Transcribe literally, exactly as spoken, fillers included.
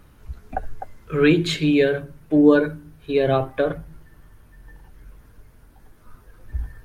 Rich here, poor hereafter.